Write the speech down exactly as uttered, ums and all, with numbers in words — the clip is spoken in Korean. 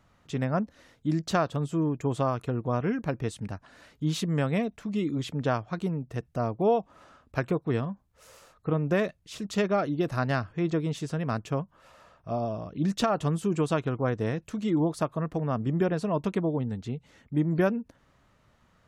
진행한 일 차 전수조사 결과를 발표했습니다. 이십 명의 투기 의심자 확인됐다고 밝혔고요. 그런데 실체가 이게 다냐 회의적인 시선이 많죠. 어, 일 차 전수조사 결과에 대해 투기 의혹 사건을 폭로한 민변에서는 어떻게 보고 있는지 민변